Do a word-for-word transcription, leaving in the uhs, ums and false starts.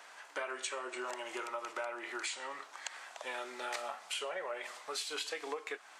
battery charger. I'm going to get another battery here soon. And uh, so anyway, let's just take a look at